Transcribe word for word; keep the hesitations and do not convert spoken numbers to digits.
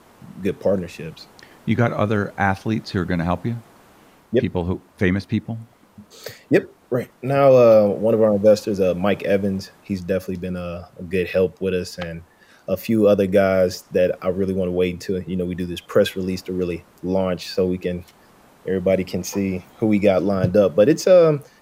good partnerships. You got other athletes who are going to help you? Yep. People who, famous people? Yep. Right now, uh, one of our investors, uh, Mike Evans, he's definitely been a, a good help with us, and a few other guys that I really want to wait until, you know, we do this press release to really launch so we can, everybody can see who we got lined up. But it's, um,